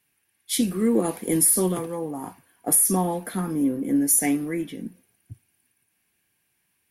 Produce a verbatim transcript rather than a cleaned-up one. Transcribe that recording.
She grew up in Solarola, a small commune in the same region.